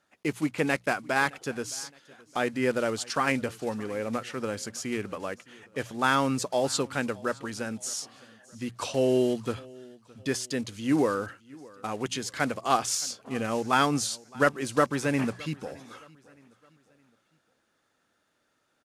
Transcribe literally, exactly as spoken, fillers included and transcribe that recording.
if we connect that back to this idea that I was trying to formulate, I'm not sure that I succeeded, but like if Lowndes also kind of represents the cold, distant viewer, uh, which is kind of us, you know, Lowndes rep- is representing the people.